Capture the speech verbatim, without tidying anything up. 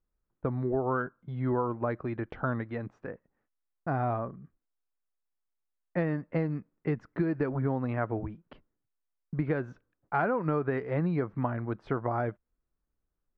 the more you are likely to turn against it. Um, and and it's good that we only have a week, because I don't know that any of mine would survive